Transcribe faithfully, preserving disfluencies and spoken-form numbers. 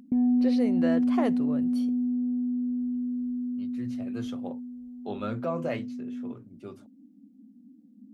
这是你的态度问题。你之前的时候，我们刚在一起的时候，你就从